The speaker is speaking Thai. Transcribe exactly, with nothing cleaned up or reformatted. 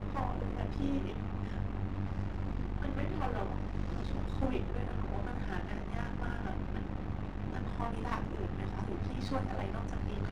พอเลยนะพี่มันไม่พอเราช่วงโควิดด้วยนะคะว่ามันหางานยากมากมันมันพอมีทางอื่นไหมคะหรือพี่ช่วยอะไรนอกจากนี้